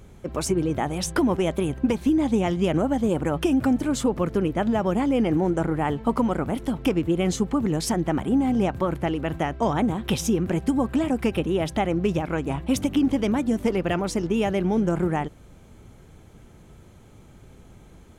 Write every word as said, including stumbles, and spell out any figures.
De posibilidades, como Beatriz, vecina de Aldeanueva de Ebro, que encontró su oportunidad laboral en el mundo rural. O como Roberto, que vivir en su pueblo Santa Marina le aporta libertad. O Ana, que siempre tuvo claro que quería estar en Villarroya. Este quince de mayo celebramos el Día del Mundo Rural.